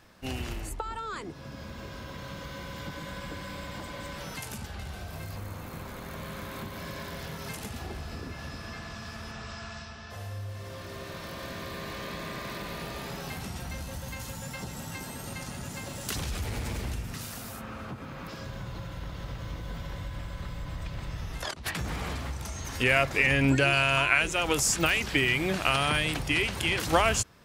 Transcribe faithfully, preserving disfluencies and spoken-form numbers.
Spot on! Yep, and uh, as I was sniping, I did get rushed.